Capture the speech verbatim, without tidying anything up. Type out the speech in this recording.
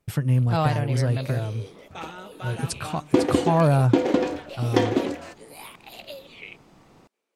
different name like oh, that. I don't it was even like um, uh, it's Ka- it's Kara. Um,